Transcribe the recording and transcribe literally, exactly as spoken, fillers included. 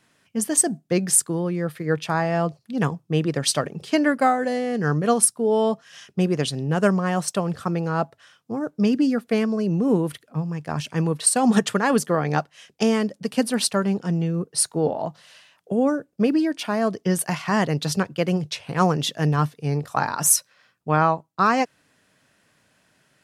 Is this a big school year for your child? You know, maybe they're starting kindergarten or middle school. Maybe there's another milestone coming up. Or maybe your family moved. Oh my gosh, I moved so much when I was growing up. And the kids are starting a new school. Or maybe your child is ahead and just not getting challenged enough in class. Well, I...